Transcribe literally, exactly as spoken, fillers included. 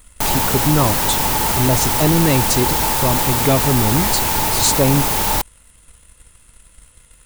He could not, unless it emanated from a government, sustain